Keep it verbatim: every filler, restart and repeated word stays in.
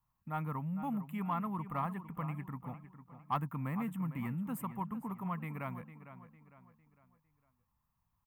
நாங்க ரொம்ப முக்கியமான ஒரு ப்ராஜெக்ட் பண்ணிக்கிட்டு இருக்கோம். அதுக்கு மேனேஜ்மெண்ட் எந்த சப்போர்ட்டும் கொடுக்க மாட்டேங்கிறாங்க.